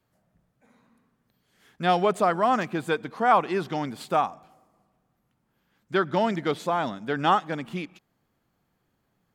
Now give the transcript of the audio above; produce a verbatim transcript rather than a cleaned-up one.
Now, what's ironic is that the crowd is going to stop. They're going to go silent. They're not going to keep.